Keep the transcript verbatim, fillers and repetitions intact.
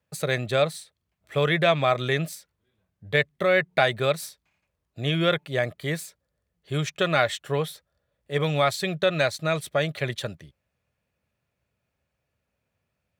Texas Rangers, Florida Marlins, Detroit tigers, New York Yankees, Houston Astros ଏବଂ Washington ନ୍ୟାସନାଲ୍ସ ପାଇଁ ଖେଳିଛନ୍ତି ।